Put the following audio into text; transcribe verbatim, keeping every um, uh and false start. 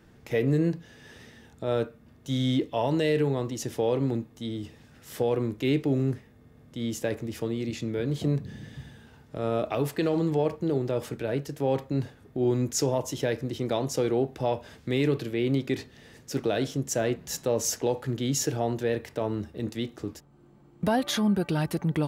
kennen. Äh, die Annäherung an diese Form und die Formgebung, die ist eigentlich von irischen Mönchen äh, aufgenommen worden und auch verbreitet worden. Und so hat sich eigentlich in ganz Europa mehr oder weniger zur gleichen Zeit das Glockengießerhandwerk dann entwickelt. Bald schon begleiteten Glocken